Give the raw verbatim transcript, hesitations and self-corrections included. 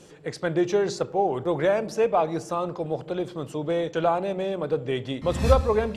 Expenditure support programme से पाकिस्तान को मुख्तलिफ मंसूबे चलाने में मदद देगी। मज़कूरा प्रोग्राम